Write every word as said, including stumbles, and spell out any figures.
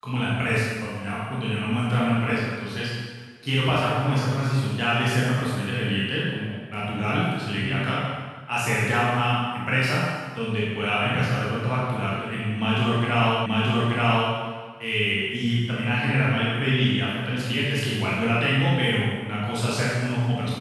como la empresa, cuando ya, cuando ya uno va a entrar a una empresa. Entonces, quiero pasar como esa transición ya de ser una persona independiente, como natural, que se le diría acá, a ser ya una empresa donde pueda empezar de pronto a facturar en un mayor grado, mayor grado eh, y también a generar mayor credibilidad frente a los clientes, que igual yo la tengo, pero una cosa es ser uno como persona.